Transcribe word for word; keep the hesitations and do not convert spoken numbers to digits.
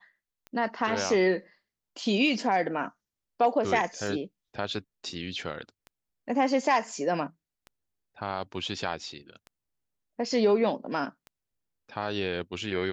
那他对啊，是体育圈的吗？包括对，他是下棋？他是体育圈儿的，那他是下棋的吗？他不是下棋的，他是游泳的吗？他也不是游泳